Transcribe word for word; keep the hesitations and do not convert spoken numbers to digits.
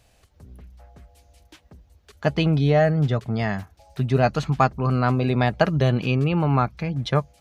Ketinggian joknya tujuh ratus empat puluh enam milimeter dan ini memakai jok